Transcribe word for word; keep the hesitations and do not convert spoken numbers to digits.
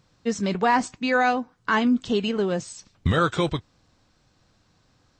News Midwest Bureau, I'm Katie Lewis. Maricopa